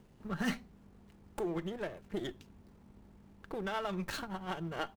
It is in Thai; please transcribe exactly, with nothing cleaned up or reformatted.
ไม่กูนี่แหละผิดกูน่ารำคาญอะ